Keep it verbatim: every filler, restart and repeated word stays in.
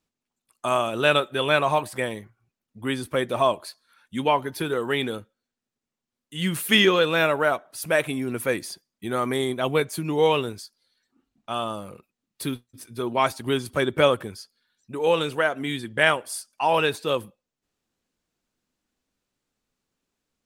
uh, Atlanta, the Atlanta Hawks game. Grizzlies played the Hawks. You walk into the arena, you feel Atlanta rap smacking you in the face. You know what I mean? I went to New Orleans uh, to, to watch the Grizzlies play the Pelicans. New Orleans rap music, bounce, all that stuff.